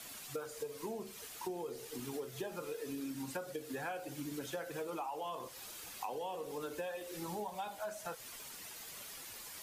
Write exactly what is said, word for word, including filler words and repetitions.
بس الروت كوز اللي هو الجذر المسبب لهذه المشاكل، هذول عوارض عوارض ونتائج، إنه هو ما تأسس